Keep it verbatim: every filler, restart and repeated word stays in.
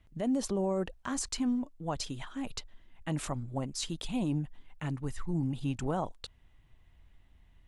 Then this lord asked him what he hight, and from whence he came, and with whom he dwelt.